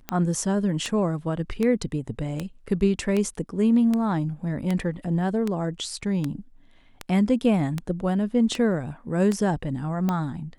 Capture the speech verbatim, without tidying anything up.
On the southern shore of what appeared to be the bay could be traced the gleaming line where entered another large stream, and again the Buenaventura rose up in our mind.